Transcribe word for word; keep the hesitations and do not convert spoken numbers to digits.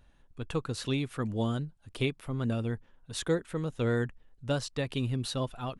but took a sleeve from one, a cape from another, a skirt from a third, thus decking himself out